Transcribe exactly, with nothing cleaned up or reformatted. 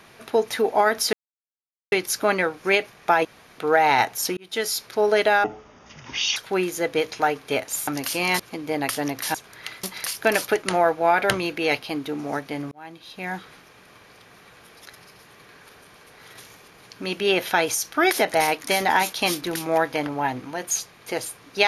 pull too hard, so it's going to rip by brad. So you just pull it up, squeeze a bit like this. Come again, and then I'm going to come. I'm going to put more water. Maybe I can do more than one here. Maybe if I spray the bag, then I can do more than one. Let's test. Yeah,